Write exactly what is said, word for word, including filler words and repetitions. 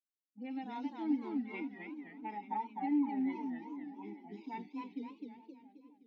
They were also noted for a Boston Bruins and specialty teams.